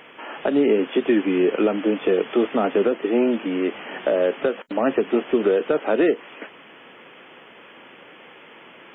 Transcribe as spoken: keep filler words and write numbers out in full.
아니 지들이 람든체 도스나저다 드링기 에 따스 망체 도스도 따사리